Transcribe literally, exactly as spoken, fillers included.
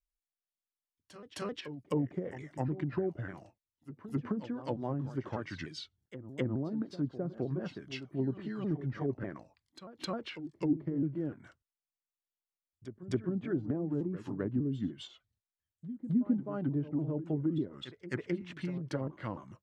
Touch OK on the control panel. The printer aligns the cartridges. An alignment successful message will appear on the control panel. Touch OK again. The printer is now ready for regular use. You can find additional helpful videos at H P dot com.